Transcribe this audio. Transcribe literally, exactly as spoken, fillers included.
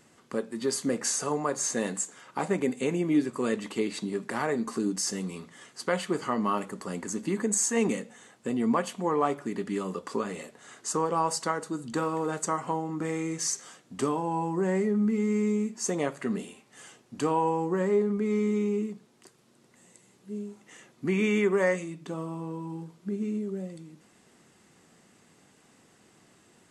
but it just makes so much sense. I think in any musical education, you've got to include singing, especially with harmonica playing, because if you can sing it, then you're much more likely to be able to play it. So it all starts with do, that's our home base. Do, re, mi. Sing after me. Do, re, mi. Mi, mi re, do, mi, re,